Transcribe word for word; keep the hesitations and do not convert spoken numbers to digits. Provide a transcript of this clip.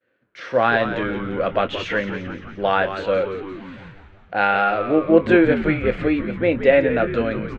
try and do a bunch of streaming live. So uh, we'll we'll do if we if we if me and Dan end up doing